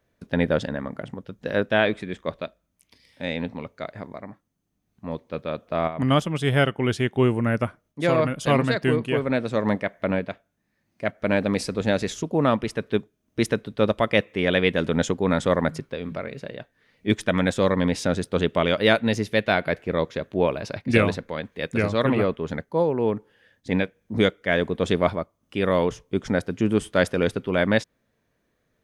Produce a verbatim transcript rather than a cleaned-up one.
että niitä olisi enemmän kanssa, mutta tämä yksityiskohta ei nyt mullekaan ihan varma. Mutta tota... Ne on semmoisia herkullisia kuivuneita Joo, sormen, sormentynkiä. kuivuneita sormenkäppänöitä, käppänöitä, missä tosiaan siis sukuna on pistetty, pistetty tuota pakettiin ja levitelty ne sukunan sormet sitten ympäriinsä. Ja yksi tämmöinen sormi, missä on siis tosi paljon, ja ne siis vetää kaikki rouksia puoleensa, ehkä Joo. se oli se pointti, että Joo, se sormi kyllä. joutuu sinne kouluun, sinne hyökkää joku tosi vahva kirous, yksi näistä jujutsu-taistelijoista tulee mestaksi,